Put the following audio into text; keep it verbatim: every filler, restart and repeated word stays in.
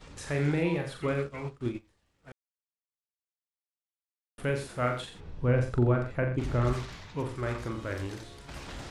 I may as well own to it. First fudge were to what had become of my companions.